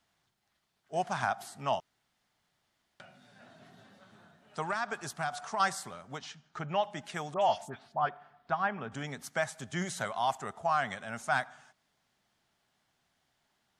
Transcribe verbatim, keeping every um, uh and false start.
Or perhaps not. The rabbit is perhaps Chrysler, which could not be killed off, despite Daimler doing its best to do so after acquiring it. And in fact,